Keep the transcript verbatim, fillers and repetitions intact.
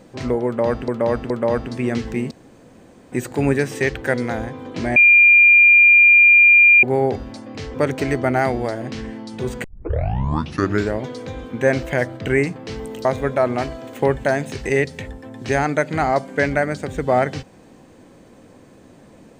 लोगो dot dot dot B M P, इसको मुझे set करना है। मैं लोगो पर के लिए बनाया हुआ है तो उसके चले जाओ। देन फैक्ट्री पासवर्ड डालना फोर टाइम्स एट। ध्यान रखना आप पेन ड्राइव में सबसे बाहर